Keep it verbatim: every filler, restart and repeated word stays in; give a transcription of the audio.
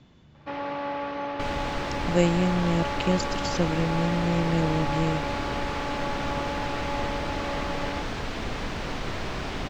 военный оркестр современные мелодии